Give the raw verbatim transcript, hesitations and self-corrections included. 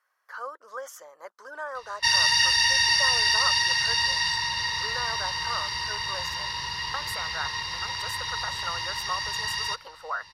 Code LISTEN at Blue Nile dot com for fifty dollars off your purchase. Blue Nile dot com, code LISTEN. I'm Sandra, and I'm just the professional your small business was looking for.